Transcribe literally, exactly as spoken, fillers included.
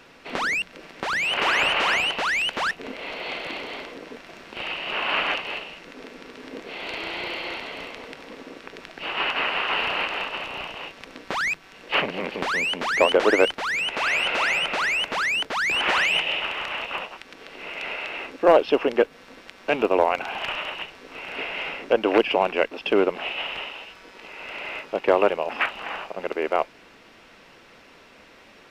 Can't get rid of it. Right, see if we can get end of the line. End of which line, Jack? There's two of them. Okay, I'll let him off. I'm going to be about